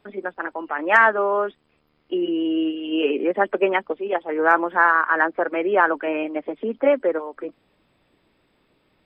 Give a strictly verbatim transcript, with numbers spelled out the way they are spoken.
si no están acompañados, y esas pequeñas cosillas. Ayudamos a, a la enfermería a lo que necesite, pero que